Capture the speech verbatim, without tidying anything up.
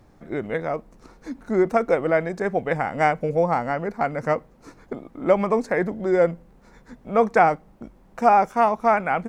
อื่นไหมครับคือถ้าเกิดเวลานี้จะให้ผมไปหางานผมคงหางานไม่ทันนะครับแล้วมันต้องใช้ทุกเดือนนอกจากค่าข้าวค่าน้ำ